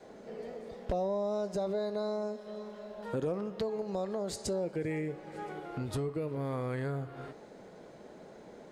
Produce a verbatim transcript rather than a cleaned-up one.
পাওয়া যাবে না। রন্তুং মনশ্চক্রে যোগমায়া